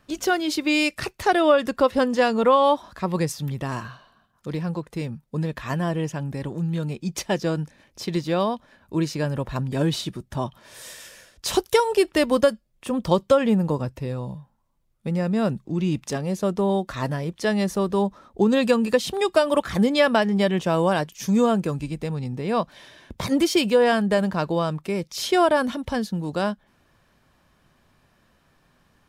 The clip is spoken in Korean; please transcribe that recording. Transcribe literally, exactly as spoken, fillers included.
이천이십이 카타르 월드컵 현장으로 가보겠습니다. 우리 한국팀 오늘 가나를 상대로 운명의 이 차전 치르죠. 우리 시간으로 밤 열 시부터. 첫 경기 때보다 좀 더 떨리는 것 같아요. 왜냐하면 우리 입장에서도 가나 입장에서도 오늘 경기가 십육 강으로 가느냐 마느냐를 좌우할 아주 중요한 경기이기 때문인데요. 반드시 이겨야 한다는 각오와 함께 치열한 한판 승부가